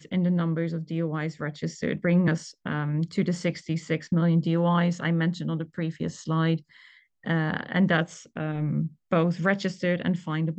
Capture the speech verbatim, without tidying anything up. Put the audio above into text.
in the numbers of D O Is registered, bringing us um, to the sixty-six million D O Is I mentioned on the previous slide. Uh, and that's um, both registered and findable.